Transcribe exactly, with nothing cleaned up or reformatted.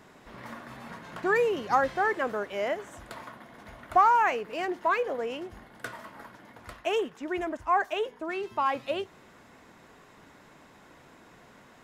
Three, our third number is five. And finally, eight. Your read numbers are eight, three, five, eight.